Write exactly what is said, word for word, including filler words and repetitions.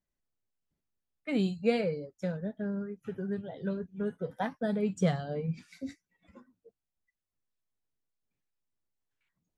Cái gì ghê vậy? Trời đất ơi, tôi tự dưng lại lôi lôi tuổi tác ra đây trời.